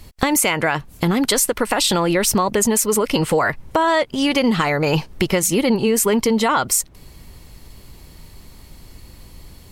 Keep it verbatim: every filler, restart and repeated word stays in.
I'm Sandra, and I'm just the professional your small business was looking for. But you didn't hire me because you didn't use LinkedIn Jobs.